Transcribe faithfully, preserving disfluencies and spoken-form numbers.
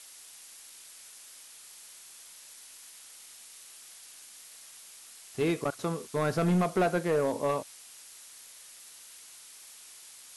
Sí, con, eso- con esa misma plata que o- o-